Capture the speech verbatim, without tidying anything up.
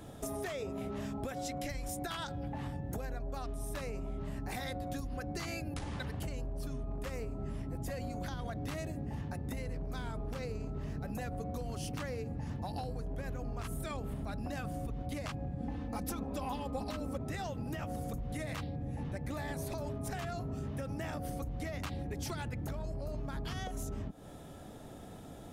fake, but you can't stop what I'm about to say. I had to do my thing, I'm a king today. And tell you how I did it, I did it my way. I never go astray, I always bet on myself, I never forget. I took the harbor over, they'll never forget. The glass hotel, they'll never forget. They tried to go on my ass,